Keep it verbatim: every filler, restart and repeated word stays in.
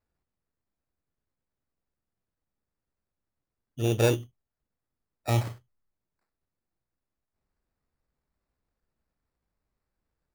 ايه ده؟ اه.